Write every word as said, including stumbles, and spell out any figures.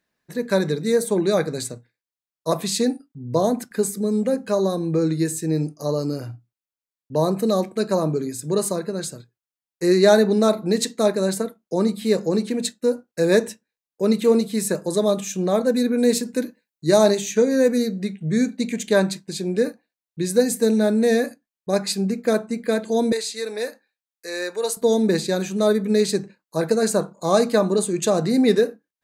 karedir diye soruluyor arkadaşlar. Afişin bant kısmında kalan bölgesinin alanı, bantın altında kalan bölgesi burası arkadaşlar. Ee, yani bunlar ne çıktı arkadaşlar? on ikiye on iki mi çıktı? Evet. on iki on iki ise o zaman şunlar da birbirine eşittir. Yani şöyle bir dik, büyük dik üçgen çıktı şimdi. Bizden istenilen ne? Bak şimdi dikkat dikkat, on beş yirmi. Ee, burası da on beş. Yani şunlar birbirine eşit. Arkadaşlar A iken burası üç A değil miydi?